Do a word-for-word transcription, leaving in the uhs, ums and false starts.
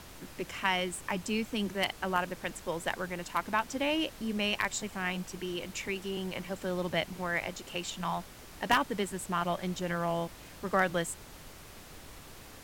because I do think that a lot of the principles that we're going to talk about today, you may actually find to be intriguing and hopefully a little bit more educational about the business model in general, regardless